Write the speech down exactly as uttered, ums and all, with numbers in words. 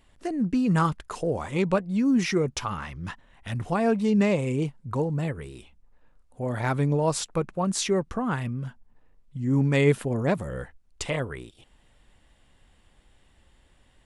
Then be not coy, but use your time, and while ye may, go marry. Or having lost but once your prime, you may forever tarry.